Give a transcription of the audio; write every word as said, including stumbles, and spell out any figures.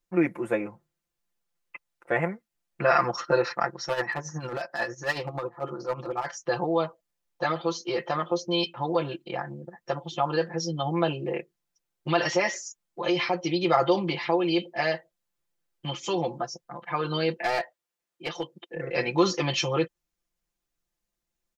يبقوا زيهم. فاهم؟ لا مختلف معاك بصراحه، يعني حاسس انه لا، ازاي هم بيحاولوا يزوموا ده؟ بالعكس ده هو تامر حسني تامر حسني هو ال... يعني تامر حسني وعمرو دياب بحس ان هم ال... هم الاساس، واي حد بيجي بعدهم بيحاول يبقى نصهم مثلا، او بيحاول ان هو يبقى ياخد يعني جزء من شهرته.